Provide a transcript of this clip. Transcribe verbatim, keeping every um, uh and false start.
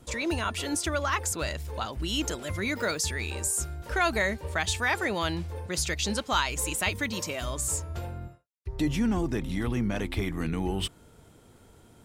streaming options to relax with while we deliver your groceries. Kroger, fresh for everyone. Restrictions apply. See site for details. Did you know that yearly Medicaid renewals